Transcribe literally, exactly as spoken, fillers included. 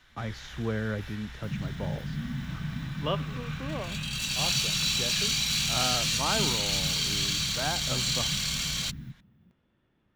I swear I didn't touch my balls. Lovely. Oh, cool. Awesome. Jesse? Uh, my roll is that of the